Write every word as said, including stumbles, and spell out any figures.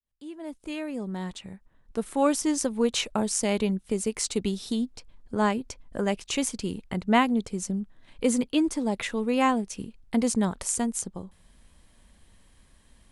Even ethereal matter, the forces of which are said in physics to be heat, light, electricity, and magnetism, is an intellectual reality and is not sensible.